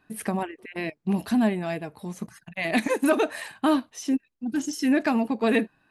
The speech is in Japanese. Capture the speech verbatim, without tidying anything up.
掴まれて、もうかなりの間拘束され、そう、あ、死ぬ、私死ぬかも、ここで。